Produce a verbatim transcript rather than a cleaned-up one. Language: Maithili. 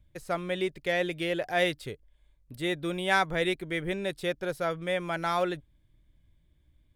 सम्मिलित कयल गेल अछि, जे दुनिया भरिक विभिन्न क्षेत्रसभमे मनाओल।